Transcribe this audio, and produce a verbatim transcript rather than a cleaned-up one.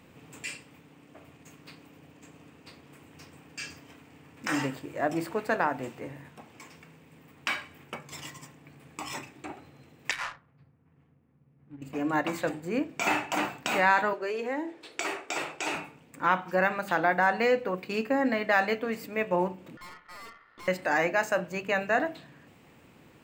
देखिए अब इसको चला देते हैं। देखिए हमारी सब्जी तैयार हो गई है। आप गरम मसाला डाले तो ठीक है, नहीं डाले तो इसमें बहुत टेस्ट आएगा सब्जी के अंदर।